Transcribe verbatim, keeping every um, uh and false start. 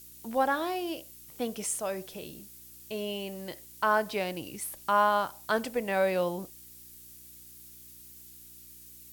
what I think is so key in our journeys, our entrepreneurial